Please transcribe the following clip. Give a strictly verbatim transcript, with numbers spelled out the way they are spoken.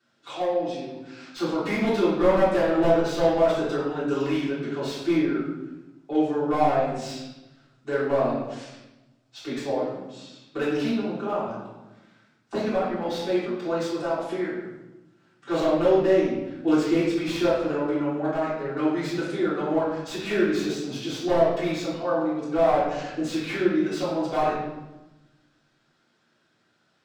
Calls you. So for people to have grown up there and love it so much that they're willing to leave it because fear overrides their love, speaks volumes. But in the kingdom of God, think about your most favorite place without fear. Because on no day will its gates be shut, for there will be no more night there. No reason to fear, no more security systems, just love, peace, and harmony with God, and security that someone's got it.